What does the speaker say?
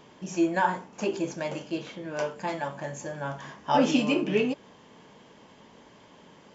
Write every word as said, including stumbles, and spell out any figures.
Is he not take his medication? We were kind of concerned of how he, he didn't bring